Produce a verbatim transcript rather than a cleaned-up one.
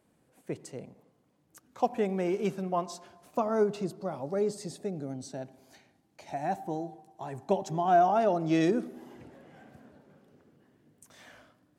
fitting. Copying me, Ethan once furrowed his brow, raised his finger and said, "Careful, I've got my eye on you."